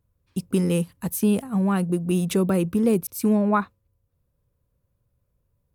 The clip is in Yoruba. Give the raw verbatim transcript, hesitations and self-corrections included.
ìpìlẹ̀ àti àwọn agbègbè ìjọba ìbílẹ̀ tí wọ́n wà.